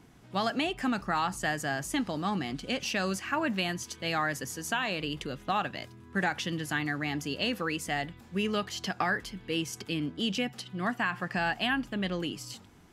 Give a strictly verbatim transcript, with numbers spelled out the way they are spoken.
While it may come across as a simple moment, it shows how advanced they are as a society to have thought of it. Production designer Ramsey Avery said, "We looked to art based in Egypt, North Africa, and the Middle East